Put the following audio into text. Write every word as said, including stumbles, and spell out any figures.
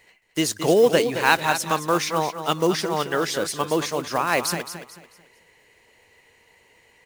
this goal that you have has some emotional, emotional inertia, some emotional drive, some